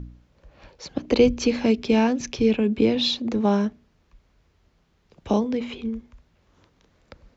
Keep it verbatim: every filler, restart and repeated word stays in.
смотреть тихоокеанский рубеж два полный фильм